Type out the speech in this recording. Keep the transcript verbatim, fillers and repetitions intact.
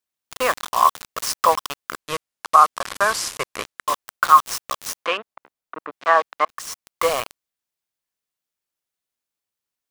Firefox was only created about the first fifty of the console state to be had next day.